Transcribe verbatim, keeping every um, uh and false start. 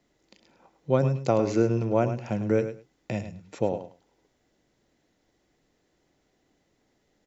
one thousand one hundred and four